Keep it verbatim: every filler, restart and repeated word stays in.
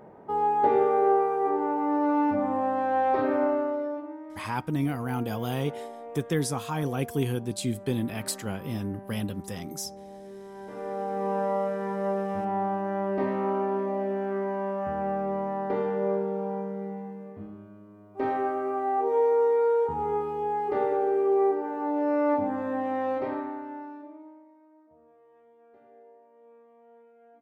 happening around L A, that there's a high likelihood that you've been an extra in random things.